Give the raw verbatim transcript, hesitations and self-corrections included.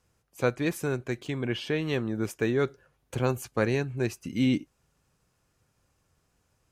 Соответственно, таким решениям недостает транспарентности и